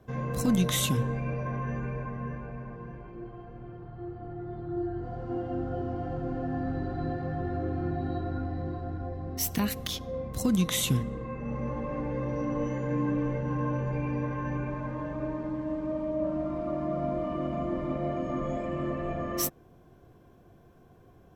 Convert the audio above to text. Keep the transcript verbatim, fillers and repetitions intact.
Production. Stark Production.